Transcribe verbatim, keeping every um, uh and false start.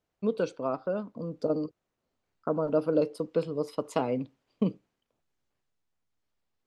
Muttersprache und dann kann man da vielleicht so 'n bisschen was verzeihen.